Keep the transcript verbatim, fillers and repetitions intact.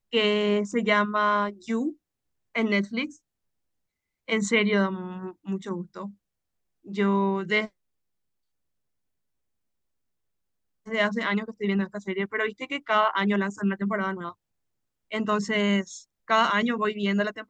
que se llama You en Netflix. En serio, da mu- mucho gusto. Yo desde hace años que estoy viendo esta serie, pero viste que cada año lanzan una temporada nueva. Entonces, cada año voy viendo la temporada